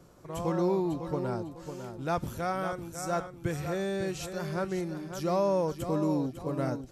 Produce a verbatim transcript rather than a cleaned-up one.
طلوع کند. لبخند زد بهشت همین جا طلوع کند.